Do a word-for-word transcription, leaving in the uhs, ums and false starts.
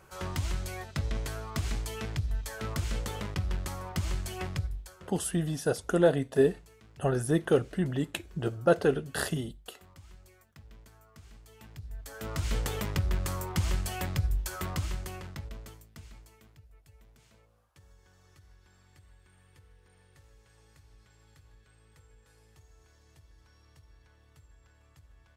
Poursuivit sa scolarité dans les écoles publiques de Battle Creek.